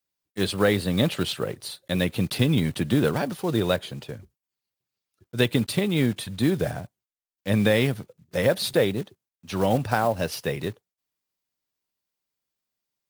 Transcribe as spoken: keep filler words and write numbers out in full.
is raising interest rates, and they continue to do that right before the election too. They continue to do that, and they have they have stated, Jerome Powell has stated,